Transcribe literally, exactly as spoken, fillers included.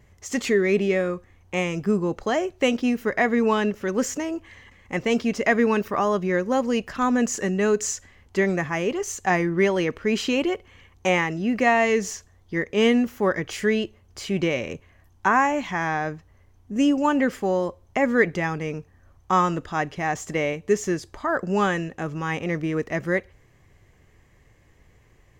Stitcher Radio, and Google Play. Thank you for everyone for listening, and thank you to everyone for all of your lovely comments and notes during the hiatus. I really appreciate it, and you guys, you're in for a treat today. I have the wonderful Everett Downing on the podcast today. This is part one of my interview with Everett.